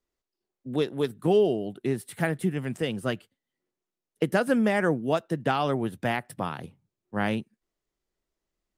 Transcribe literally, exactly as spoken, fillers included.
with with gold is kind of two different things. Like, it doesn't matter what the dollar was backed by, right?